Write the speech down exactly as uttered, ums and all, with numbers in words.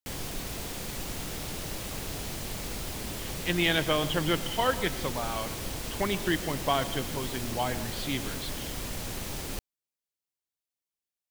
In the N F L, in terms of targets allowed, twenty-three point five to opposing wide receivers.